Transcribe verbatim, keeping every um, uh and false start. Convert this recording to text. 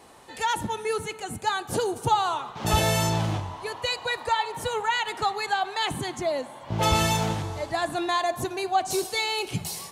Gospel music has gone too far. You think we've gotten too radical with our messages. It doesn't matter to me what you think.